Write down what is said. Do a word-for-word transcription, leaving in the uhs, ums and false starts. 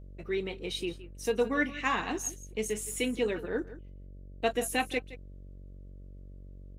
agreement issue. So the word has is a singular verb, but the subject